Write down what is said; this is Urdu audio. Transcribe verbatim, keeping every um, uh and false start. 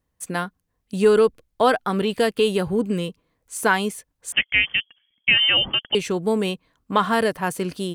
نا یورپ اور امریکا کے یہود نے سائنس کے شعبوں میں مہارت حاصل کی۔